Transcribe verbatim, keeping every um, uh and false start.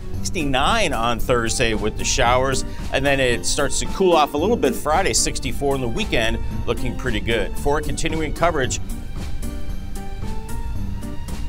sixty-nine on Thursday with the showers, and then it starts to cool off a little bit Friday, sixty-four in the weekend, looking pretty good. For continuing coverage,